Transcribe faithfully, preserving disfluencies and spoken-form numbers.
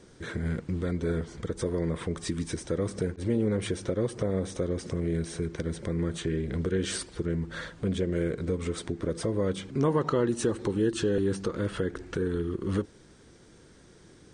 Będę pracował na funkcji wicestarosty. Zmienił nam się starosta. Starostą jest teraz pan Maciej Bryś, z którym będziemy dobrze współpracować. Nowa koalicja w powiecie jest to efekt wy